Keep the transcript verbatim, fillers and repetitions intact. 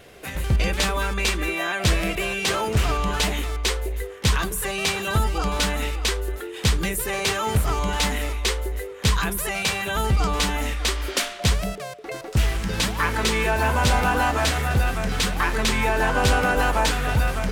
If you want me, me already, yo boy. I'm saying oh boy. Me say oh boy. I'm saying oh boy. I can be a lover, lover, lover. I can be a lover, lover, lover.